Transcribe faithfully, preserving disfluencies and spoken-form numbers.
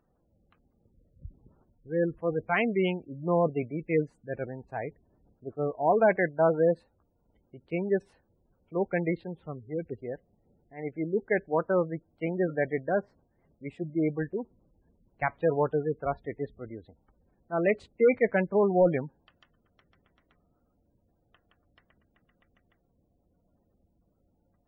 We will for the time being ignore the details that are inside, because all that it does is it changes flow conditions from here to here, and if you look at what are the changes that it does, we should be able to capture what is the thrust it is producing. Now, let us take a control volume